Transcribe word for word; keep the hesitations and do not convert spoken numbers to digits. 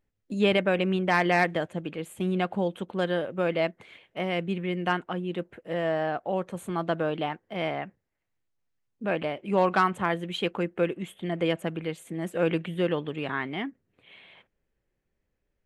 Yere böyle minderler de atabilirsin. Yine koltukları böyle e, birbirinden ayırıp e, ortasına da böyle e, böyle yorgan tarzı bir şey koyup böyle üstüne de yatabilirsiniz. Öyle güzel olur yani.